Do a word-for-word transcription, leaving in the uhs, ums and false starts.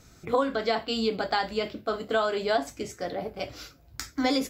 ढोल बजा के ये बता दिया कि पवित्रा और यश किस कर रहे थे। वेल